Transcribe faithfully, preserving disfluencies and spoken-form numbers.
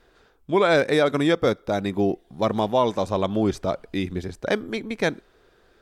Mulla ei alkanut jöpöttää niin kuin varmaan valtaosalla muista ihmisistä. En, mikä,